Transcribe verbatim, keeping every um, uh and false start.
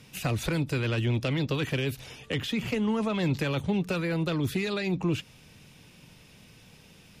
Al frente del Ayuntamiento de Jerez, exige nuevamente a la Junta de Andalucía la inclusión